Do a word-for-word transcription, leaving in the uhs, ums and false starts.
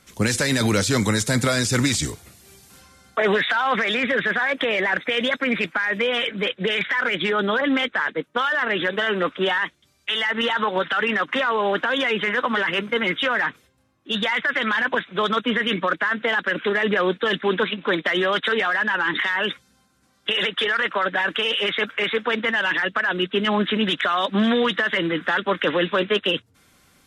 con esta inauguración, con esta entrada en servicio? Pues Gustavo, felices. Usted sabe que la arteria principal de, de, de esta región, no del Meta, de toda la región de la Orinoquía, es la vía Bogotá-Orinoquía o Bogotá-Villavicencio, como la gente menciona. Y ya esta semana, pues, dos noticias importantes: la apertura del viaducto del punto cincuenta y ocho y ahora Naranjal. Que le quiero recordar que ese ese puente Naranjal para mí tiene un significado muy trascendental, porque fue el puente que